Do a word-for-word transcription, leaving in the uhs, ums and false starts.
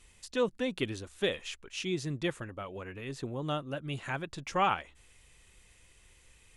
Still think it is a fish, but she is indifferent about what it is and will not let me have it to try.